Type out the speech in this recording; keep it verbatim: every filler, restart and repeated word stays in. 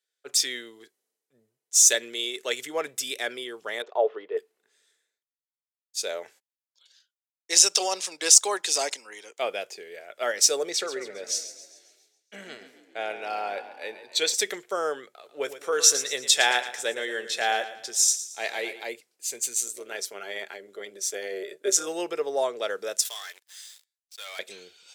to send me, like, if you want to D M me your rant, I'll read it. So. Is it the one from Discord? Because I can read it. Oh, that too, yeah. All right, so let me start reading this. And, uh, and just to confirm with, with person in chat, because I know you're in chat, just I, I, I since this is the nice one, I I'm going to say this is a little bit of a long letter, but that's fine. So I can